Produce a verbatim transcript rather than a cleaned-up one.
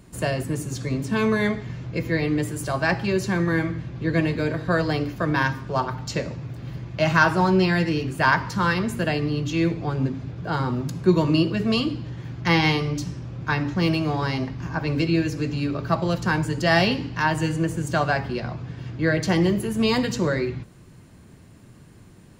says Missus Green's homeroom. If you're in Missus Delvecchio's homeroom, you're gonna go to her link for math block two. It has on there the exact times that I need you on the um, Google Meet with me, and I'm planning on having videos with you a couple of times a day, as is Missus Delvecchio. Your attendance is mandatory.